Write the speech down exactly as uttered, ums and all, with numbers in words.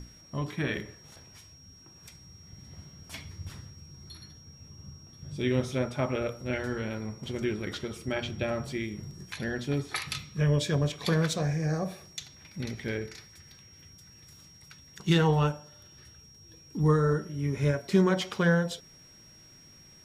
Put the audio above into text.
Okay. So you're going to sit on top of that there, and what you're going to do is like just going to smash it down, see clearances. Yeah, I want to see how much clearance I have. Okay. You know what? Where you have too much clearance,